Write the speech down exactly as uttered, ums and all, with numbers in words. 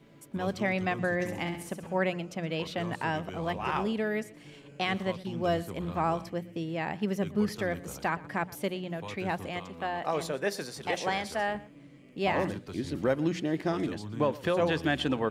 military members and supporting intimidation of elected wow. leaders, and that he was involved with the, uh, he was a booster of the Stop Cop City, you know, Treehouse Antifa. Oh, so this is a seditionist. Atlanta. Yeah. Oh, he's a revolutionary communist. Well, Phil so, just mentioned the word